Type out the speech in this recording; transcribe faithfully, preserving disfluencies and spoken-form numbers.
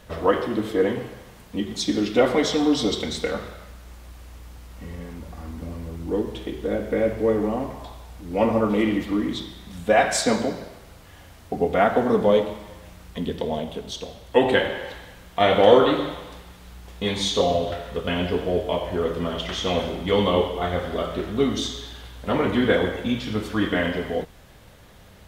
right through the fitting. And you can see there's definitely some resistance there. And I'm going to rotate that bad boy around one hundred eighty degrees. That simple. We'll go back over to the bike and get the line kit installed. Okay, I have already installed the banjo bolt up here at the master cylinder. You'll note I have left it loose, and I'm going to do that with each of the three banjo bolts.